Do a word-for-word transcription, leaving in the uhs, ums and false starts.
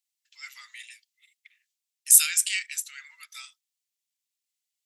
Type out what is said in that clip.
de familia. ¿Sabes qué? Estuve en Bogotá